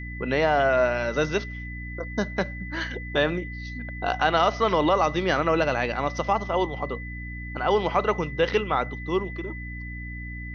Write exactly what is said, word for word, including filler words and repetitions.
وان هي زي الزفت. فاهمني؟ انا اصلا والله العظيم يعني انا اقول لك على حاجه، انا اتصفعت في اول محاضره. انا اول محاضره كنت داخل مع الدكتور وكده،